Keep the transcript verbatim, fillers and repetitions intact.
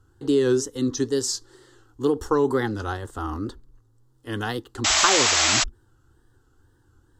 ideas into this little program that I have found, and I compile them.